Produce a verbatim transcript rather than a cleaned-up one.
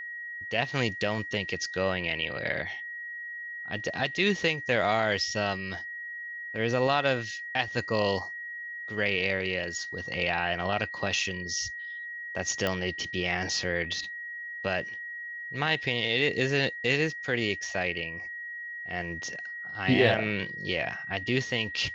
Definitely don't think it's going anywhere. I, d- I do think there are some, there's a lot of ethical gray areas with A I and a lot of questions that still need to be answered. But in my opinion, it is it is pretty exciting. And I Yeah. am, yeah, I do think